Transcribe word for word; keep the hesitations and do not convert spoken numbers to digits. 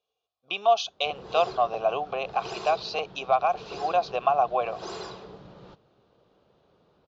Vimos en torno de la lumbre agitarse y vagar figuras de mal agüero.